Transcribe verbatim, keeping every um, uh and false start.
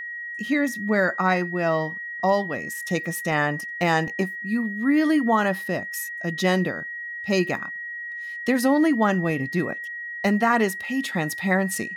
here's where I will always take a stand. And if you really want to fix a gender pay gap, there's only one way to do it, and that is pay transparency.